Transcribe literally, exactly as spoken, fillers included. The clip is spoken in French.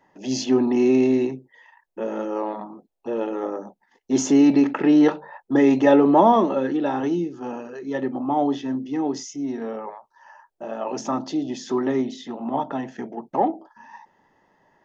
visionner, euh, euh, essayer d'écrire, mais également, euh, il arrive, euh, il y a des moments où j'aime bien aussi euh, euh, ressentir du soleil sur moi quand il fait beau temps.